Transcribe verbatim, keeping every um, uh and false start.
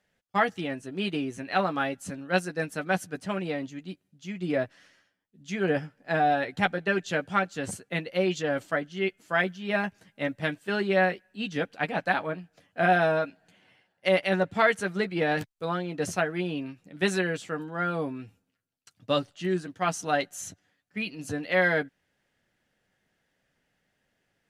Parthians and Medes and Elamites and residents of Mesopotamia and Judea, Judah, uh, Cappadocia, Pontus, and Asia, Phrygia, Phrygia and Pamphylia, Egypt, I got that one, uh, and, and the parts of Libya belonging to Cyrene, and visitors from Rome, both Jews and proselytes, Cretans and Arabs,